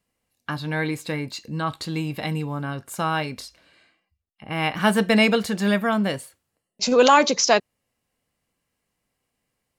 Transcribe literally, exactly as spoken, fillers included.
at an early stage not to leave anyone outside. Uh, has it been able to deliver on this? To a large extent.